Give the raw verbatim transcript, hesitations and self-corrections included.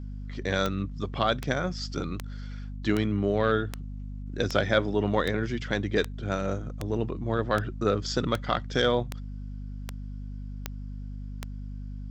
and the podcast and doing more as I have a little more energy, trying to get uh, a little bit more of our of Cinema Cocktail